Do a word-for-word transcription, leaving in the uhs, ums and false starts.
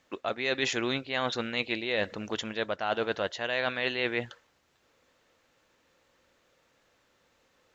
अभी अभी शुरू ही किया हूँ सुनने के लिए, तुम कुछ मुझे बता दोगे तो अच्छा रहेगा मेरे लिए भी।